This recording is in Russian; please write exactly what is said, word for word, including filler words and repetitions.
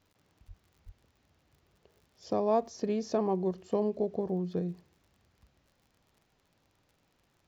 салат с рисом огурцом кукурузой